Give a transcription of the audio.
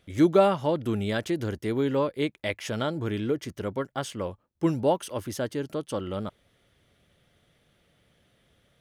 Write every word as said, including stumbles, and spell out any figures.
युगा हो दुनियाचे धर्तेवयलो एक यॅक्शनान भरिल्लो चित्रपट आसलो, पूण बॉक्स ऑफिसाचेर तो चल्लो ना.